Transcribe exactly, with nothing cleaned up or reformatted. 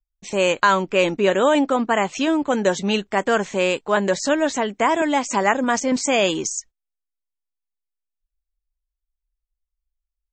aunque empeoró en comparación con dos mil catorce, cuando solo saltaron las alarmas en seis.